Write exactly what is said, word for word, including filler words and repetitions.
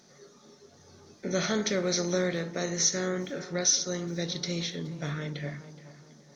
The hunter was alerted by the sound of rustling vegetation behind her.